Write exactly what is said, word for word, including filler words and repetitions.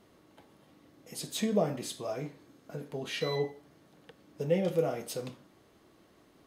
It's a two-line display and it will show the name of an item